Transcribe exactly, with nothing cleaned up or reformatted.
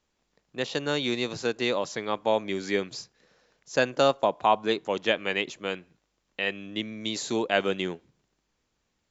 National University of Singapore Museums, Centre for Public Project Management and Nemesu Avenue